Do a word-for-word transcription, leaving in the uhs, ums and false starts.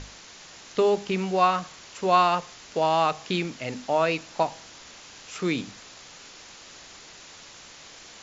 Toh Kim Hwa, Chua Phua Kim and Ooi Kok Chuen.